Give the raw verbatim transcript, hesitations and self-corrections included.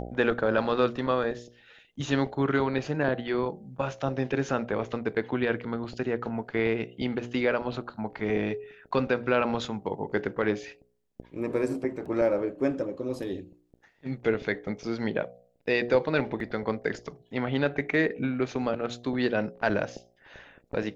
de lo que hablamos la última vez y se me ocurrió un escenario bastante interesante, bastante peculiar que me gustaría como que investigáramos o como que contempláramos un poco. ¿Qué te parece? Me parece espectacular. A ver, cuéntame, ¿cómo sería? Mm, Perfecto, entonces mira, eh, te voy a poner un poquito en contexto. Imagínate que los humanos tuvieran alas.